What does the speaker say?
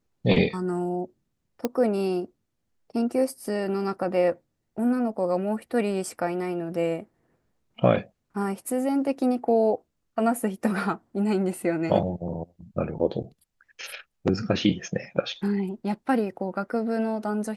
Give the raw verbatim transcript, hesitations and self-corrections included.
ええ、あの、特に研究室の中で女の子がもう一人しかいないので、はい。はい、必然的にこう、話す人がいないんですよああ、ね。なるほど。難しいですね。確かはい。やっぱりこう、学部の男女